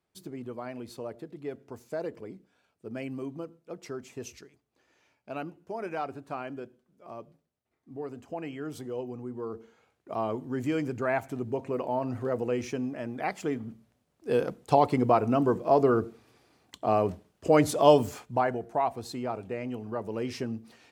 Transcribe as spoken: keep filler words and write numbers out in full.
to be divinely selected to give prophetically the main movement of church history. And I pointed out at the time that uh, more than twenty years ago, when we were uh, reviewing the draft of the booklet on Revelation and actually uh, talking about a number of other uh, points of Bible prophecy out of Daniel and Revelation,